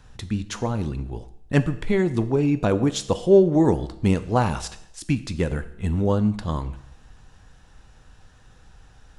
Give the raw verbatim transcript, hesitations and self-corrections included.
to be trilingual and prepare the way by which the whole world may at last speak together in one tongue.